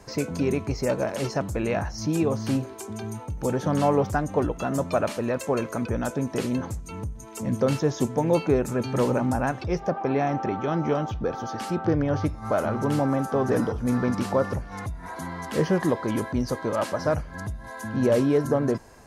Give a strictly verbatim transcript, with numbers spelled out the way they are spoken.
se quiere que se haga esa pelea sí o sí. Por eso no lo están colocando para pelear por el campeonato interino. Entonces supongo que reprogramarán esta pelea entre Jon Jones versus Stipe Miocic para algún momento del dos mil veinticuatro. Eso es lo que yo pienso que va a pasar. Y ahí es donde